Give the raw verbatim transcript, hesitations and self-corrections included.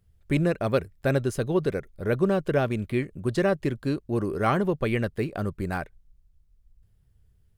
பின்னர் அவர் தனது சகோதரர் ரகுநாத் ராவின் கீழ் குஜராத்திற்கு ஒரு இராணுவப் பயணத்தை அனுப்பினார்.